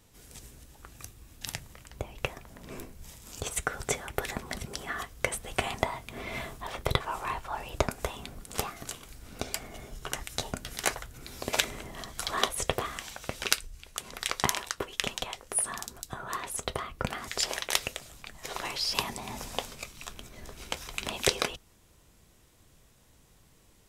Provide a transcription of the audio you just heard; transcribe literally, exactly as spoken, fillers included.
There we go. He's cool too. I'll put him with Mihawk because they kinda have a bit of a rivalry, don't they? Yeah. Okay. Last pack. I hope we can get some last pack magic for Shannon. Maybe we